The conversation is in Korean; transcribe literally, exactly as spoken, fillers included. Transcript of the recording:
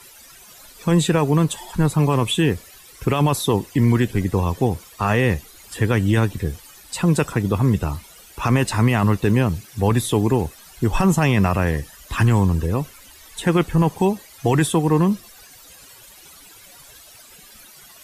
현실하고는 전혀 상관없이 드라마 속 인물이 되기도 하고 아예 제가 이야기를 창작하기도 합니다. 밤에 잠이 안 올 때면 머릿속으로 이 환상의 나라에 다녀오는데요. 책을 펴놓고 머릿속으로는